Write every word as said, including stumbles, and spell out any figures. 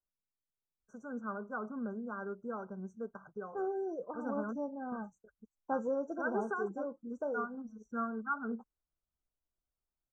是正常的掉，就门牙都掉，感觉是被打掉了。对，哇，我的天哪！导致这个牙齿就被一直伤，你知道很苦。